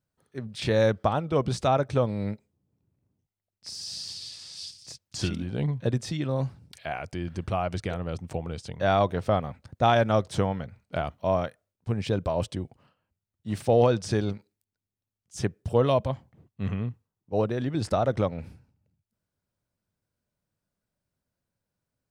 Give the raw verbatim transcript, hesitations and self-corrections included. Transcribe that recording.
Tja, barnedåbet starter klokken... Tidligt, ikke? Er det ti eller noget? Ja, det, det plejer vist gerne at være sådan en formiddagsting. Ja, okay, fair nok. Der er jeg nok tømmermænd. Ja. Og potentielt bagstiv. I forhold til, til bryllupper, mm-hmm. hvor det alligevel starter klokken